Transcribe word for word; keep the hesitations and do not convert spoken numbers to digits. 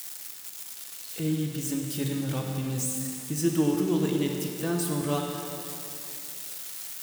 Ey bizim kerim Rabbimiz, bizi doğru yola ilettikten sonra